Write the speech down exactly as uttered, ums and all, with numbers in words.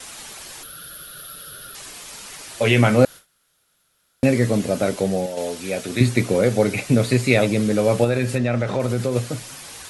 Oye, Manuel, tener que contratar como guía turístico, ¿eh? Porque no sé si alguien me lo va a poder enseñar mejor de todo.